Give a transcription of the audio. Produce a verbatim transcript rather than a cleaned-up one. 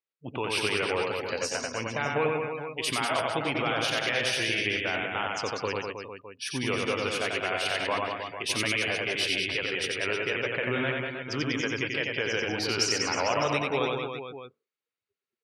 utolsó éve volt a Fidesz szempontjából, és már a Covid-válság első évében látszott, hogy, hogy súlyos gazdasági válság van, és a megélhetési kérdések előtérbe kerülnek. Ez úgy nézett, hogy kétezer-húsz őszén már a harmadik volt,